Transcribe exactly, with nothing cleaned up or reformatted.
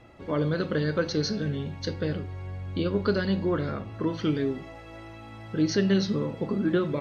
వాళ్ళ మీద ప్రయోగాలు చేశారని చెప్పారు. ఏ ఒక్కదానికి కూడా ప్రూఫ్లు లేవు. రీసెంట్ డేస్లో ఒక వీడియో